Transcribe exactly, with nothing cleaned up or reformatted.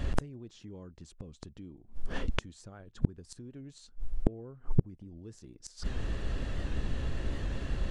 say which you are disposed to do, to side with the suitors or with Ulysses.